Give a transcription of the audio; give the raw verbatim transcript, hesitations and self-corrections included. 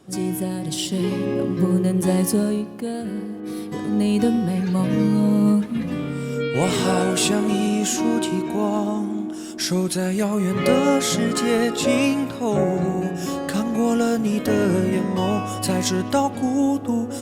记载的事能不能再做一个有你的美梦？我好像一束极光，守在遥远的世界尽头，看过了你的眼眸，才知道孤独